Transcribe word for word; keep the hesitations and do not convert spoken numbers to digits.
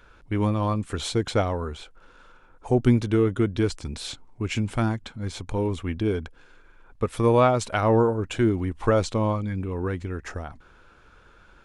We went on for six hours, hoping to do a good distance, which in fact I suppose we did, but for the last hour or two we pressed on into a regular trap.